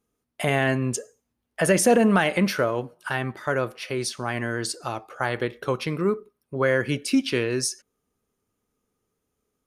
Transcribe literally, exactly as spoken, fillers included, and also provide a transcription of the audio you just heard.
And as I said in my intro, I'm part of Chase Reiner's uh, private coaching group, where he teaches